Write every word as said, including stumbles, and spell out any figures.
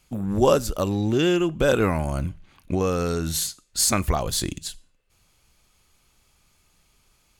was a little better on was sunflower seeds.